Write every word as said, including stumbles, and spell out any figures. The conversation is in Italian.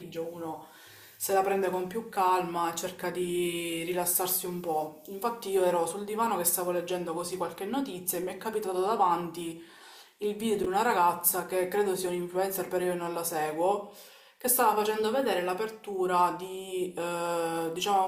uno se la prende con più calma e cerca di rilassarsi un po'. Infatti io ero sul divano che stavo leggendo così qualche notizia e mi è capitato davanti il video di una ragazza che credo sia un influencer, però io non la seguo, che stava facendo vedere l'apertura di, eh, diciamo,